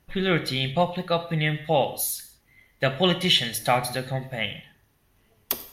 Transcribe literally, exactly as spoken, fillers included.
Popularity in public opinion polls, the politician started a campaign.